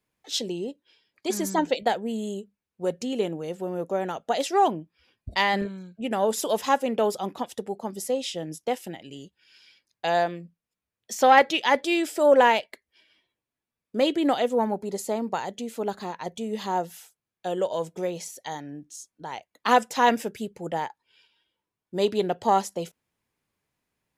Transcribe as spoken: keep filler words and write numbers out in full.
actually, this mm. is something that we were dealing with when we were growing up, but it's wrong. And, mm. you know, sort of having those uncomfortable conversations, definitely. Um, so I do, I do feel like maybe not everyone will be the same, but I do feel like I, I do have a lot of grace, and like I have time for people that maybe in the past they